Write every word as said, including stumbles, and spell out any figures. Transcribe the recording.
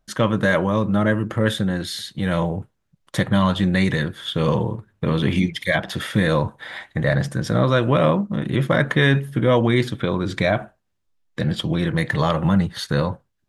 discovered that, well, not every person is, you know, technology native. So there was a huge gap to fill in that instance. And I was like, well, if I could figure out ways to fill this gap, then it's a way to make a lot of money still.